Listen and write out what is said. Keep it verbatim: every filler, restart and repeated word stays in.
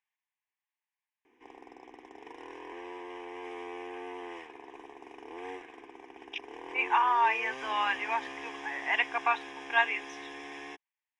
Ai, adoro. Eu acho que eu era capaz de comprar esses.